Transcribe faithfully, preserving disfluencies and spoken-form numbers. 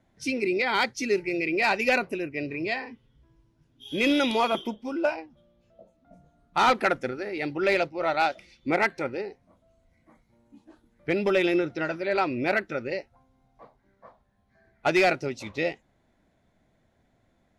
ஆட்சிங்கிறீங்க, ஆட்சியில் இருக்குங்கிறீங்க, அதிகாரத்தில் இருக்குன்றீங்க, நின்று மோத துப்பு இல்ல. ஆள் கடத்துறது, என் பிள்ளைகளை பூரா மிரட்டுறது, பெண் பிள்ளைகளை நிறுத்தின இடத்துல எல்லாம் மிரட்டுறது, அதிகாரத்தை வச்சுக்கிட்டு